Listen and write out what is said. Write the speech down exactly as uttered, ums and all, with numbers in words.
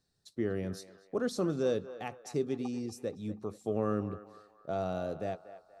experience, what are some of the activities that you performed uh, that